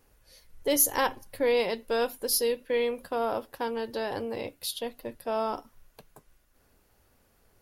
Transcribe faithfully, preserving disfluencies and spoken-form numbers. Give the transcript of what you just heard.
This Act created both the Supreme Court of Canada and the Exchequer Court.